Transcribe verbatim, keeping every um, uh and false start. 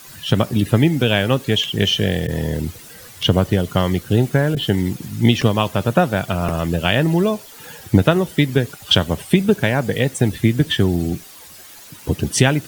לפעמים ברעיונות יש, יש, שמעתי על כמה מקרים כאלה, שמישהו אמר תתה, והמראיין מולו נתן לו פידבק. עכשיו, הפידבק היה בעצם פידבק שהוא פוטנציאלית